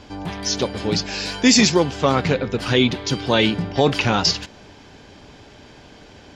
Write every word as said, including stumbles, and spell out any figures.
Stop the voice. This is Rob Farquhar of the Paid to Play podcast.